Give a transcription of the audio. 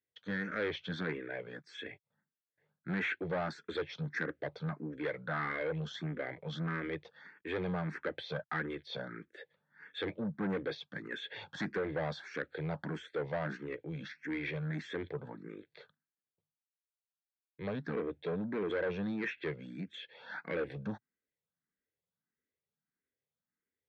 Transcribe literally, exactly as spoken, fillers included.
A ještě za jiné věci. Než u vás začnu čerpat na úvěr dál, musím vám oznámit, že nemám v kapse ani cent. Jsem úplně bez peněz, přitom vás však naprosto vážně ujišťuji, že nejsem podvodník. Majitel hotelu byl zaražený ještě víc, ale v duchu